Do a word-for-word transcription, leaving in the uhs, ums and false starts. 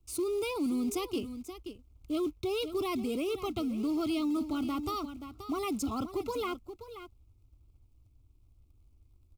सुन्दै हुनुहुन्छ के? एउटै कुरा धेरै पटक दोहोर्याउनु पर्दा त मलाई झर्को पो लाग्छ।